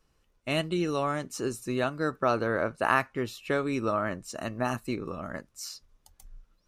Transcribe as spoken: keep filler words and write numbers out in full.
Andy Lawrence is the younger brother of the actors Joey Lawrence and Matthew Lawrence.